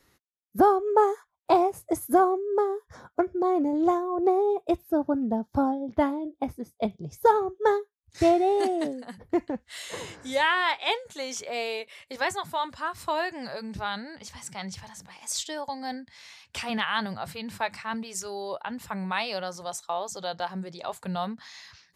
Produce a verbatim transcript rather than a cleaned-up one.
Sommer, es ist Sommer und meine Laune ist so wundervoll, denn es ist endlich Sommer. Ja, endlich, ey. Ich weiß noch, vor ein paar Folgen irgendwann, ich weiß gar nicht, war das bei Essstörungen? Keine Ahnung, auf jeden Fall kam die so Anfang Mai oder sowas raus oder da haben wir die aufgenommen.